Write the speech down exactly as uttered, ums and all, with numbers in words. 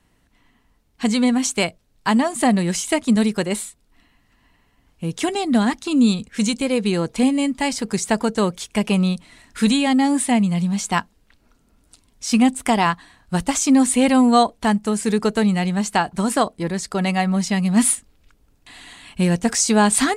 はじめまして、アナウンサーの吉崎典子です。え去年の秋にフジテレビを定年退職したことをきっかけにフリーアナウンサーになりました。しがつから私の正論を担当することになりました。どうぞよろしくお願い申し上げます。え私はさん